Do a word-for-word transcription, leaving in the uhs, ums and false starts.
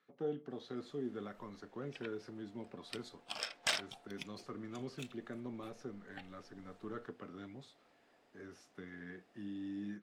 parte del proceso y de la consecuencia de ese mismo proceso. Este, nos terminamos implicando más en, en la asignatura que perdemos, este, y